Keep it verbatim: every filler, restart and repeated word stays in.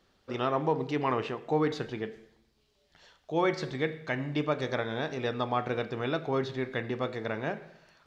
பார்த்தீங்கன்னா ரொம்ப முக்கியமான விஷயம் கோவிட் சர்டிஃபிகேட். கோவிட் சர்டிஃபிகேட் கண்டிப்பாக கேட்குறாங்க, இதில் எந்த மாற்று கருத்துமே இல்லை. கோவிட் சர்டிஃபிகேட் கண்டிப்பாக கேட்குறாங்க.